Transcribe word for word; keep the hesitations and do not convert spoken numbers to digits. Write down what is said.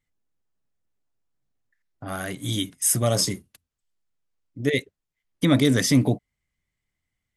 はい、いい、素晴らしい。で、今現在進行